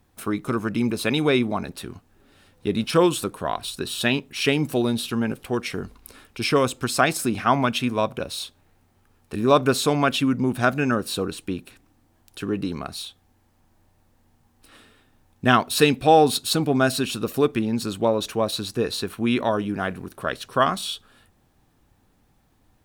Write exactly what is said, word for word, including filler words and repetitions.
for he could have redeemed us any way he wanted to. Yet he chose the cross, this shameful instrument of torture, to show us precisely how much he loved us, that he loved us so much he would move heaven and earth, so to speak, to redeem us. Now, Saint Paul's simple message to the Philippians as well as to us is this: if we are united with Christ's cross,